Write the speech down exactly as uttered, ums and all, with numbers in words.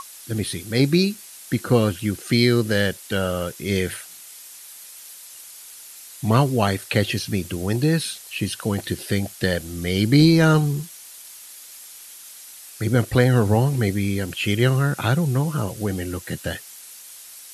let me see, maybe because you feel that uh, if my wife catches me doing this, she's going to think that maybe um maybe I'm playing her wrong, maybe I'm cheating on her. I don't know how women look at that.